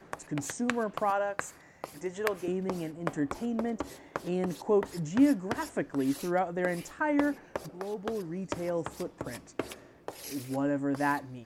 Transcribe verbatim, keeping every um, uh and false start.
consumer products, digital gaming and entertainment, and, quote, geographically throughout their entire global retail footprint, whatever that means.